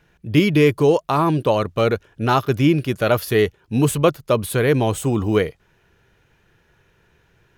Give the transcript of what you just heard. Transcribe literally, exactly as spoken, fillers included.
D day کو عام طور پر ناقدین کی طرف سے مثبت تبصرے موصول ہوئے۔